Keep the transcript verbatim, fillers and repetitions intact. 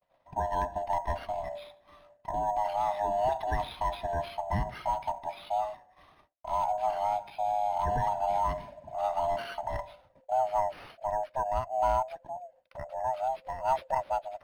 Guardando proteções. Então, eu desejo muito mais sucesso nesse website e por si, eu diria que é melhor não investir. Mas, estaremos também médico, então nós vamos ter esse projeto de